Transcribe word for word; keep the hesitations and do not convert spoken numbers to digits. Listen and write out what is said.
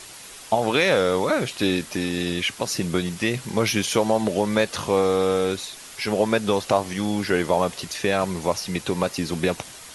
En vrai, euh, ouais, je t'ai- t'ai- je pense que c'est une bonne idée. Moi, je vais sûrement me remettre, euh, je vais me remettre dans Starview, je vais aller voir ma petite ferme, voir si mes tomates, ils ont bien